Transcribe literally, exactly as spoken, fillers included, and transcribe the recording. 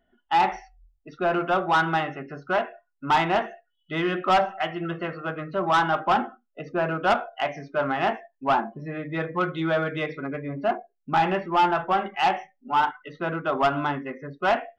x square root of one minus x square minus derivative cos h inverse x square दिन्छ one upon square root of x square minus one. त्यसैले therefore dy by dx भनेको दिन्छ minus one upon x square root of one minus x square